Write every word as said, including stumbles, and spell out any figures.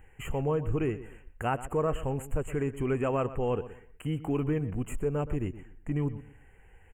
সময় ধরে কাজ করা সংস্থা ছেড়ে চলে যাওয়ার পর কি করবেন বুঝতে না পেরে তিনি